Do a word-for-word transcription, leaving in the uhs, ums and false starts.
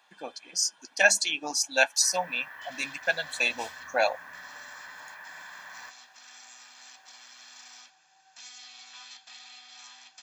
difficulties, the Test Eagles left Sony on the independent label Krell.